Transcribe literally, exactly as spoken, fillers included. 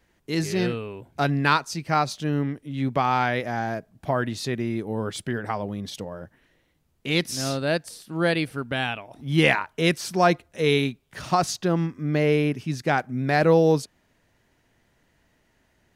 isn't Ew. a Nazi costume you buy at Party City or Spirit Halloween store. It's no, that's ready for battle. Yeah, it's like a custom made. He's got medals.